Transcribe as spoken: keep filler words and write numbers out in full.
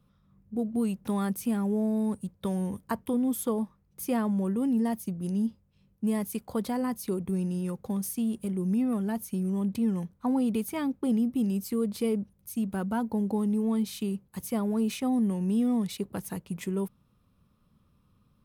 Gbogbo ìtàn àti àwọn ìtàn àtọnúsọ tí a mọ̀ lónìí láti Benin ni a ti kọjá láti ọ̀dọ̀ ènìyàn kan sí ẹlòmíràn láti ìrandíran. Àwọn èdè tí a ń pè ní Benin tí ó jẹ́ ti bàbá gangan ni wọ́n ń ṣe àti àwọn iṣẹ́ ọnà mìíràn ṣe pàtàkì jùlọ.